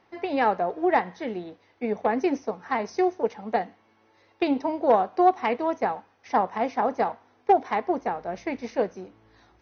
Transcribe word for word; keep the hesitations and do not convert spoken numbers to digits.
必要的污染治理与环境损害修复成本，并通过多排多缴、少排少缴、不排不缴的税制设计，